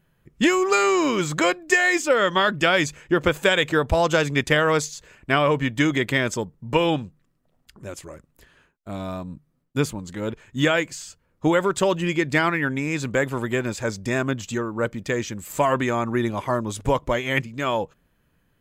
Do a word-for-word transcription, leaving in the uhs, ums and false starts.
You lose! Good day, sir! Mark Dice, you're pathetic. You're apologizing to terrorists. Now I hope you do get canceled. Boom. That's right. Um, this one's good. Yikes. Whoever told you to get down on your knees and beg for forgiveness has damaged your reputation far beyond reading a harmless book by Andy No.